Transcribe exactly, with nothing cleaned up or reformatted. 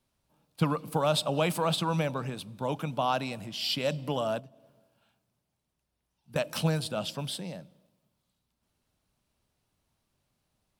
to, for us, a way for us to remember his broken body and his shed blood that cleansed us from sin.